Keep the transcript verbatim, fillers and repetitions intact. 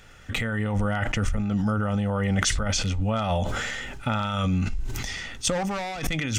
carryover actor from the Murder on the Orient Express as well. Um, so overall, I think it is